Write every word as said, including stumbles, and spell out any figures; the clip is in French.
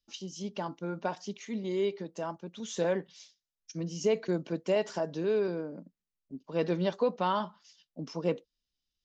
physique un peu particulier, que tu es un peu tout seul. Je me disais que peut-être à deux, on pourrait devenir copains, on pourrait